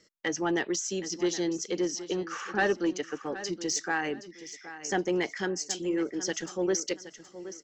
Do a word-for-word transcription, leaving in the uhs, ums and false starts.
as one that receives visions, it is incredibly difficult to describe something that comes to you in such a holistic